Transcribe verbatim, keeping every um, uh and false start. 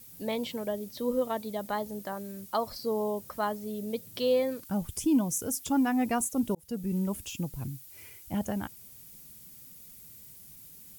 Menschen oder die Zuhörer, die dabei sind, dann auch so quasi mitgehen. Auch Tinus ist schon lange Gast und durfte Bühnenluft schnuppern. Er hat eine